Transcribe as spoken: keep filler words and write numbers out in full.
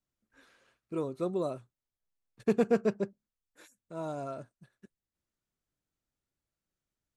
Pronto, vamos lá. Ah,